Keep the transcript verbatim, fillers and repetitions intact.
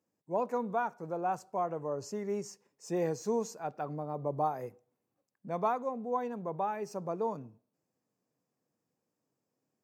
Welcome back to the last part of our series, Si Jesus at ang mga babae. Nabago ang buhay ng babae sa balon.